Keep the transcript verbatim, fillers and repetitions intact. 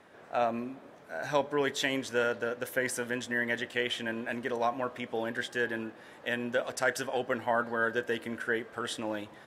um, help really change the, the, the face of engineering education and, and get a lot more people interested in, in the types of open hardware that they can create personally.